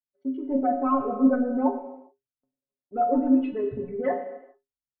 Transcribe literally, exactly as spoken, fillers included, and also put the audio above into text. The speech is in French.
Si tu fais pas ça, au bout d'un moment, bah, au début, tu vas être régulière.